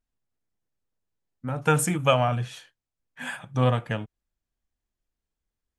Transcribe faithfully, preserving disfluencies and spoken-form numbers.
لا، تنسيب بقى معلش. دورك يلا.